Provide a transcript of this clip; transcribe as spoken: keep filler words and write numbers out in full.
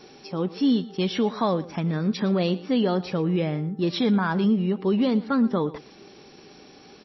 球季结束后才能成为自由球员，也是马林鱼不愿放走他。